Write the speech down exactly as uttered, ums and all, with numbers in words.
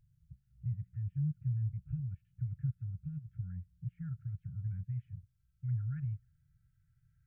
These extensions can then be published to a custom repository and shared across your organization. When you're ready,